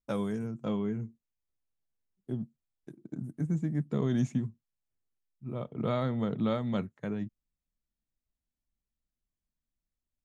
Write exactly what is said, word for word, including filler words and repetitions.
Está bueno, está bueno. Em, e- Ese sí que está buenísimo. Lo, lo voy a enmar- lo voy a enmarcar ahí.